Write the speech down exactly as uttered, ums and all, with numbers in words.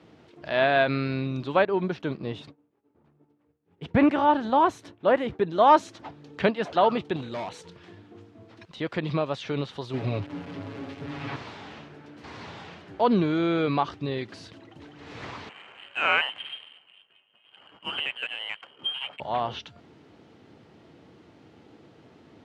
Ähm, so weit oben bestimmt nicht. Ich bin gerade lost. Leute, ich bin lost. Könnt ihr es glauben, ich bin lost. Und hier könnte ich mal was Schönes versuchen. Oh nö, macht nix. Verarscht.